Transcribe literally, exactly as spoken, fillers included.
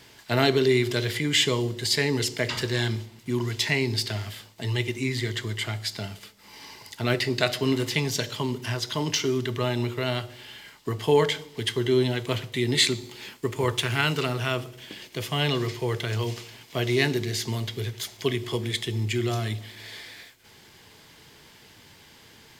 And I believe that if you show the same respect to them, you'll retain staff and make it easier to attract staff. And I think that's one of the things that come, has come through the Brian McGrath report, which we're doing. I brought up the initial report to hand, and I'll have the final report, I hope, by the end of this month, with it fully published in July.